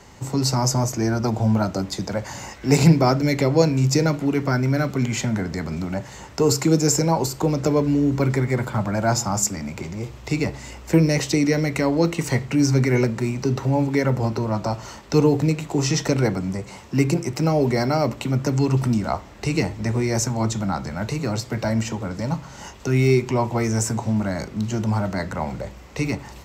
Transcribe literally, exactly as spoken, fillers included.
Full सांस वाँस ले रहा था, घूम रहा था अच्छी तरह, लेकिन बाद में क्या हुआ, नीचे ना पूरे पानी में ना पोल्यूशन कर दिया बंदू ने, तो उसकी वजह से ना उसको मतलब अब मुंह ऊपर करके रखना पड़ रहा है सांस लेने के लिए, ठीक है। फिर नेक्स्ट एरिया में क्या हुआ कि फैक्ट्रीज़ वगैरह लग गई, तो धुआं वगैरह बहुत हो रहा था, तो रोकने की कोशिश कर रहे बंदे, लेकिन इतना हो गया ना अब कि मतलब वो रुक नहीं रहा, ठीक है। देखो ये ऐसे वॉच बना देना, ठीक है, और इस पर टाइम शो कर देना, तो ये क्लॉकवाइज ऐसे घूम रहा है जो तुम्हारा बैकग्राउंड है, ठीक है।